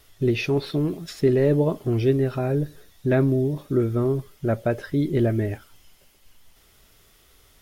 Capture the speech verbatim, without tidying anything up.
Les chansons célèbrent en général l'amour, le vin, la patrie et la mer.